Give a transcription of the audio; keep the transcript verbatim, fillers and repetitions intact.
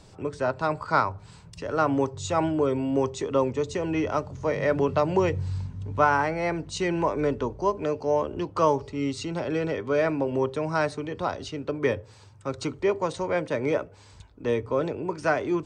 Mức giá tham khảo sẽ là một trăm mười một triệu đồng cho chiếc Hyundai Accoupe E bốn tám mươi. Và anh em trên mọi miền Tổ quốc nếu có nhu cầu thì xin hãy liên hệ với em bằng một trong hai số điện thoại trên tấm biển hoặc trực tiếp qua shop em trải nghiệm để có những mức giá ưu